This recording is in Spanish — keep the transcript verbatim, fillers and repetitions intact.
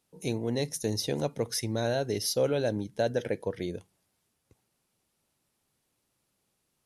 En una extensión aproximada de sólo la mitad del recorrido.